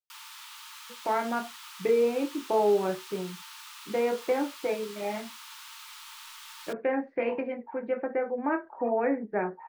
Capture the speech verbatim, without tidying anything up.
de forma bem boa, assim. Daí eu pensei, né? Eu pensei que a gente podia fazer alguma coisa